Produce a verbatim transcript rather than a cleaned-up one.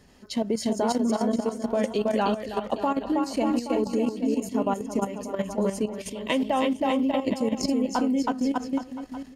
छब्बीस हजार पर एक लाख अपार्टमेंट शहर को देख के इस हवाले से महकमा housing and town planning agency ने अपने